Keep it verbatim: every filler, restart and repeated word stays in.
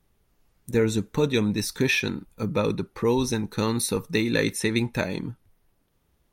There's a podium discussion about the pros and cons of daylight saving time.